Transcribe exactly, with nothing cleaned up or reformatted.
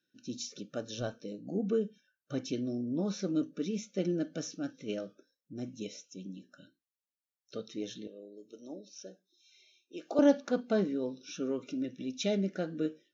практически поджатые губы, потянул носом и пристально посмотрел на девственника. Тот вежливо улыбнулся и коротко повел широкими плечами, как бы